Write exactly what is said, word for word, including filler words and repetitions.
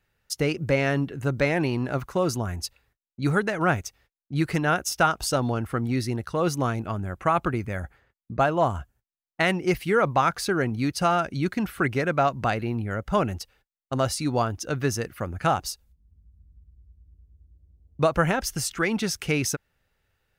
State banned the banning of clotheslines. You heard that right. You cannot stop someone from using a clothesline on their property there by law. And if you're a boxer in Utah, you can forget about biting your opponent, unless you want a visit from the cops. But perhaps the strangest case